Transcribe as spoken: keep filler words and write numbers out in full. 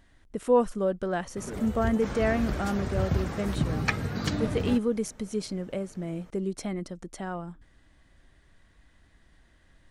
The fourth Lord Bellasis combined the daring of Armigell the adventurer with the evil disposition of Esme, the lieutenant of the tower.